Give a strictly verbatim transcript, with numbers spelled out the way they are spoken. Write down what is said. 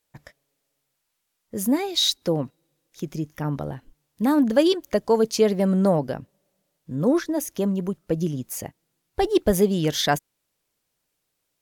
«Знаешь что?» — хитрит Камбала. «Нам двоим такого червя много. Нужно с кем-нибудь поделиться. Поди позови Ерша».